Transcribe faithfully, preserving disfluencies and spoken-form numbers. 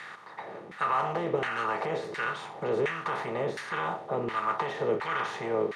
A banda i banda d'aquestes presenta finestra amb la mateixa decoració.